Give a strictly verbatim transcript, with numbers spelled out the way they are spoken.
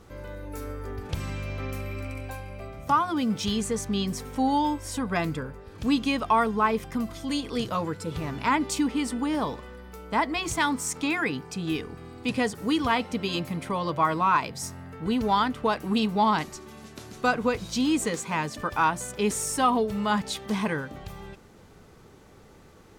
Following Jesus means full surrender. We give our life completely over to Him and to His will. That may sound scary to you because we like to be in control of our lives. We want what we want. But what Jesus has for us is so much better.